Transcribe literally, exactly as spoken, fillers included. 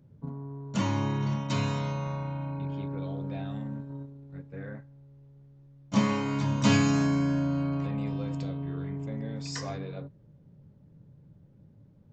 You keep it all down right there. Then you lift up your ring finger, slide it up